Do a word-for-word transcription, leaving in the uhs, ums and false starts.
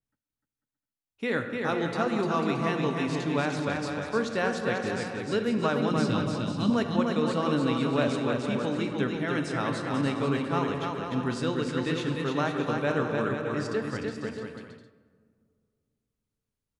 Here, here, I will tell you how we handle these two aspects. First aspect is living by oneself. Unlike what goes on in the U S where people leave their parents' house when they go to college, in Brazil the tradition, for lack of a better word, is different.